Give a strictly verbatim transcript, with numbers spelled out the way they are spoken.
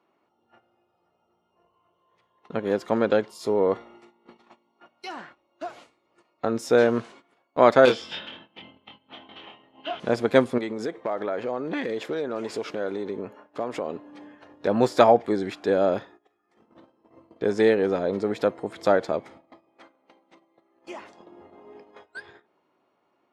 Okay, jetzt kommen wir direkt zu Ansem. Oh, das heißt, das heißt, wir kämpfen gegen Sigmar gleich. Oh nee, ich will ihn noch nicht so schnell erledigen. Komm schon. Der muss der Hauptbösewicht der der Serie sein, so wie ich das prophezeit habe.